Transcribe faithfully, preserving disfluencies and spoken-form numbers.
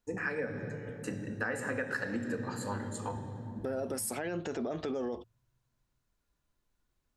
عايزين حاجة ت- انت عايز حاجة تخليك تبقى حصان صح؟ ب- بس حاجة انت تبقى انت جربت.